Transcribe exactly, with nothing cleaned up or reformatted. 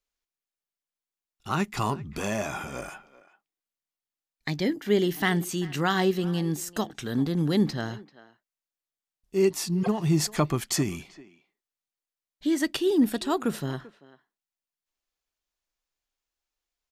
I can't bear her. I don't really fancy driving in Scotland in winter. It's not his cup of tea. He is a keen photographer.